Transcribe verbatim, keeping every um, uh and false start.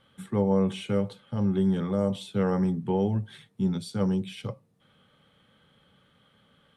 Floral shirt handling a large ceramic bowl in a ceramic shop.